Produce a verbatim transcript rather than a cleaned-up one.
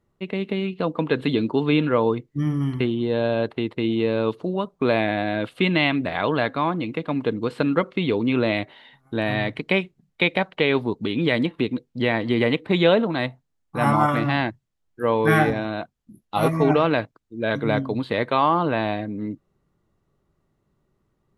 cái cái cái công công trình xây dựng của Vin rồi. Ừ. Thì ờ, thì thì ờ, Phú Quốc là phía nam đảo là có những cái công trình của Sunroof, ví dụ như là là cái cái cái cáp treo vượt biển dài nhất Việt dài dài, dài nhất thế giới luôn này, là một này À, ha. Rồi à, ờ, ở khu đó à, là là là ừ. cũng sẽ có là